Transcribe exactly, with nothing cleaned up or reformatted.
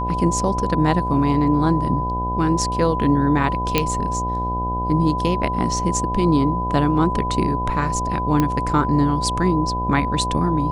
I consulted a medical man in London, one skilled in rheumatic cases, and he gave it as his opinion that a month or two passed at one of the continental springs might restore me.